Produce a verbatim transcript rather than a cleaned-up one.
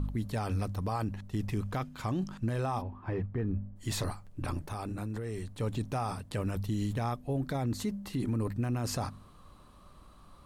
วิจารณ์รัฐบาลที่ถือกักขังในลาวให้เป็นอิสระดังทานอันเรจอร์จิต้าเจ้าหน้าที่จากองค์การสิทธิมนุษย์นานาชาติ